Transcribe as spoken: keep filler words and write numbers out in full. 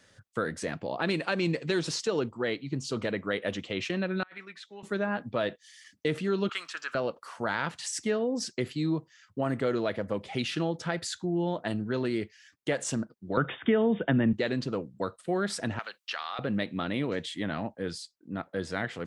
for example. I mean, I mean, there's a still a great, you can still get a great education at an Ivy League school for that. But if you're looking to develop craft skills, if you want to go to like a vocational type school and really get some work skills and then get into the workforce and have a job and make money, which, you know, is not, is actually